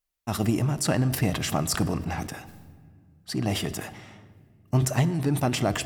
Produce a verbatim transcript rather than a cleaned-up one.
wie immer zu einem Pferdeschwanz gebunden hatte. Sie lächelte, und einen Wimpernschlag